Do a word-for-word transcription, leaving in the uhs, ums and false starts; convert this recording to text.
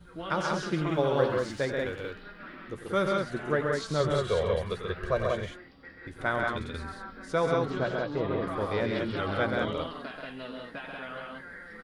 As has been already stated, the first is the great snowstorm that replenished the fountains, seldom set in for the end of November.